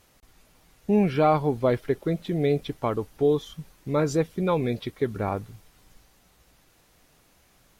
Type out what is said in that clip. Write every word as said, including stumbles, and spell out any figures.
Um jarro vai frequentemente para o poço, mas é finalmente quebrado.